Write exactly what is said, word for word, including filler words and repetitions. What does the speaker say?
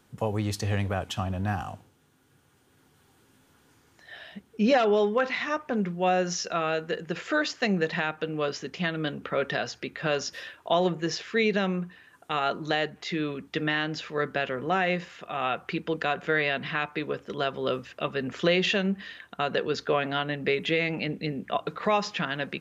what we're used to hearing about China now? Yeah, well, what happened was uh, the, the first thing that happened was the Tiananmen protest, because all of this freedom uh, led to demands for a better life. Uh, people got very unhappy with the level of, of inflation uh, that was going on in Beijing, in, in across China,